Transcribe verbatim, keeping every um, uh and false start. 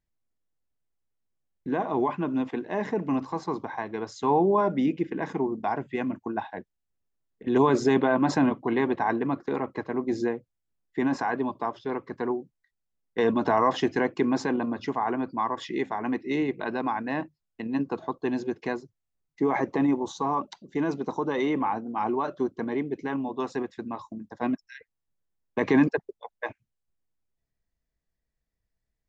لا، هو احنا بن في الاخر بنتخصص بحاجه، بس هو بيجي في الاخر وبيبقى عارف يعمل كل حاجه. اللي هو ازاي بقى؟ مثلا الكليه بتعلمك تقرا الكتالوج ازاي. في ناس عادي ما بتعرفش تقرا الكتالوج. آه، ما تعرفش تركب مثلا لما تشوف علامه ما اعرفش ايه في علامه ايه، يبقى ده معناه ان انت تحط نسبه كذا. في واحد تاني يبصها، في ناس بتاخدها ايه مع مع الوقت والتمارين، بتلاقي الموضوع ثابت في دماغهم، انت فاهم ازاي. لكن انت بتبقى فاهم.